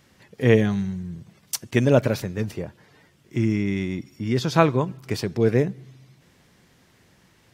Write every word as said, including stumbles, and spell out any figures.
eh, tiende a la trascendencia. Y, y eso es algo que se puede